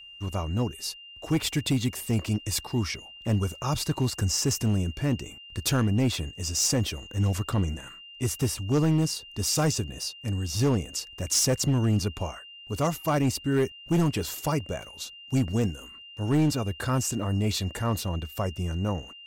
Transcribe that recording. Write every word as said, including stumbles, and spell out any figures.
without notice. Quick strategic thinking is crucial, and with obstacles consistently impending, determination is essential in overcoming them. It's this willingness, decisiveness, and resilience that sets Marines apart. With our fighting spirit, we don't just fight battles, we win them. Marines are the constant our nation counts on to fight the unknown.